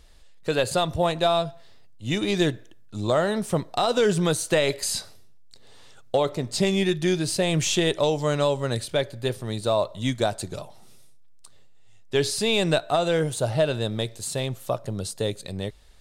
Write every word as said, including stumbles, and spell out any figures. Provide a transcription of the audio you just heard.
Because at some point, dog, you either learn from others' mistakes or continue to do the same shit over and over and expect a different result. You got to go. They're seeing the others ahead of them make the same fucking mistakes, and they're